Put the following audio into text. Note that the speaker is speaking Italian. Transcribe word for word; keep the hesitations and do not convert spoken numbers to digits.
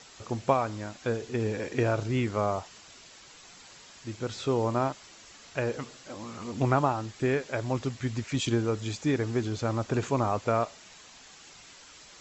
compagna e, e, e arriva di persona, è, un, un amante è molto più difficile da gestire, invece se è una telefonata